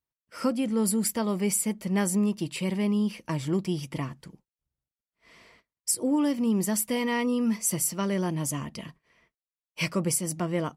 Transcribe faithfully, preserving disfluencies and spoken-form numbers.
Chodidlo zůstalo viset na změti červených a žlutých drátů. S úlevným zasténáním se svalila na záda. Jako by se zbavila